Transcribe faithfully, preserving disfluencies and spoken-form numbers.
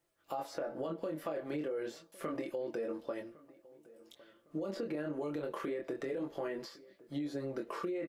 offset one point five meters from the old datum plane. Once again, we're going to create the datum points using the create